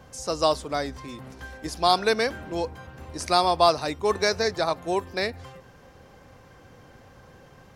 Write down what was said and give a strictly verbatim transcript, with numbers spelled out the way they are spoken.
सजा सुनाई थी। इस मामले में वो इस्लामाबाद हाईकोर्ट गए थे, जहां कोर्ट ने